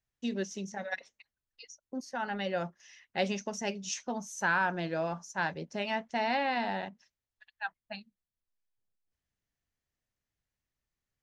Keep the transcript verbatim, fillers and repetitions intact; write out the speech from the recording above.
Assim, sabe? Eu acho que isso funciona melhor. A gente consegue descansar melhor, sabe? Tem até. Tem